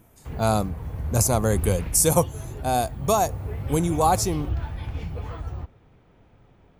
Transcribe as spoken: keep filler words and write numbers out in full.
Um, that's not very good. So, uh, but when you watch him